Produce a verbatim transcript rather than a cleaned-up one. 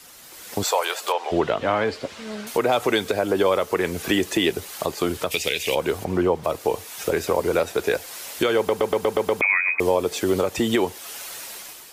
Hon sa just de orden. Ja, just det. Mm. Och det här får du inte heller göra på din fritid, alltså utanför Sveriges Radio, om du jobbar på Sveriges Radio eller S V T. Jag jobbade i valet tjugohundratio